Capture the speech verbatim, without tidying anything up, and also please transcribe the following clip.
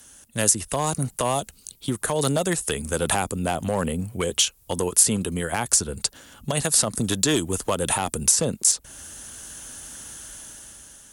And as he thought and thought, he recalled another thing that had happened that morning, which, although it seemed a mere accident, might have something to do with what had happened since.